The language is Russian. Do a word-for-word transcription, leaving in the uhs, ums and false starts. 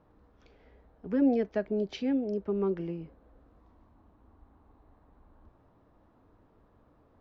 Вы мне так ничем не помогли.